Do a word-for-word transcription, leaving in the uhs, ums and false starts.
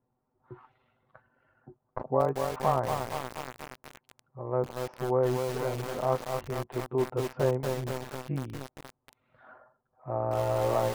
Quite fine. Let's wait and ask him to do the same in C. Uh, like